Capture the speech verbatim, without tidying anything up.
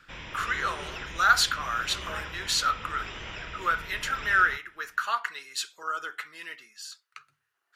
Creole Lascars are a new subgroup who have intermarried with Cockneys or other communities.